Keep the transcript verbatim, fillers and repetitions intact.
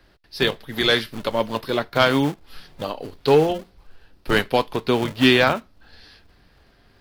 C'est un privilège pour nous capable rentrer la caillou dans auto, peu importe côté où il y a.